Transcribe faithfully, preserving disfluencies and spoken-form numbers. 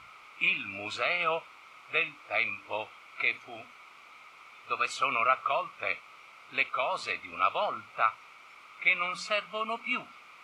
il museo del tempo che fu, dove sono raccolte le cose di una volta che non servono più